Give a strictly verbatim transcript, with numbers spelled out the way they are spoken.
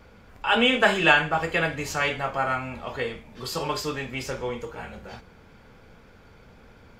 Ano yung dahilan? Bakit ka nag-decide na parang, okay, gusto ko mag-student visa going to Canada?